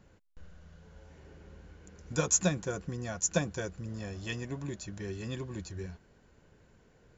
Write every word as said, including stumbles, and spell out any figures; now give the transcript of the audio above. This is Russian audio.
да отстань ты от меня отстань ты от меня я не люблю тебя я не люблю тебя